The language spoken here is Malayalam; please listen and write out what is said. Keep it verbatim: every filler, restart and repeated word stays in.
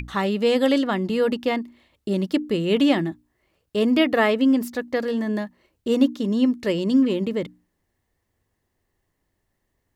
ഹൈവേകളിൽ വണ്ടിയോടിക്കാൻ എനിക്ക് പേടിയാണ്. എൻറെ ഡ്രൈവിംഗ് ഇൻസ്ട്രക്ടറിൽ നിന്ന് എനിക്ക് ഇനിയും ട്രെയിനിങ് വേണ്ടിവരും.